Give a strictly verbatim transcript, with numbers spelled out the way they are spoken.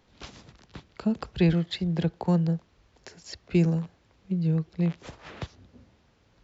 как приручить дракона зацепила видеоклип